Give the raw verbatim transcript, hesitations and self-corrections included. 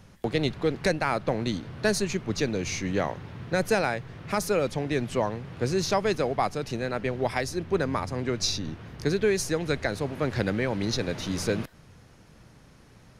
我给你更更大的动力，但是却不见得需要。那再来，他设了充电桩，可是消费者我把车停在那边，我还是不能马上就骑。可是对于使用者感受部分，可能没有明显的提升。